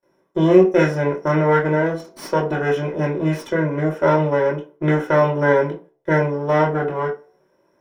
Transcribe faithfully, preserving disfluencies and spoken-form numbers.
Ute is an unorganized subdivision in eastern Newfoundland, Newfoundland and Labrador.